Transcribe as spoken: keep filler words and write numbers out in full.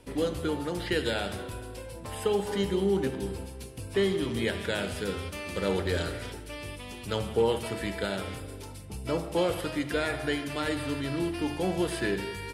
Enquanto eu não chegar, sou filho único, tenho minha casa para olhar. Não posso ficar, não posso ficar nem mais um minuto com você.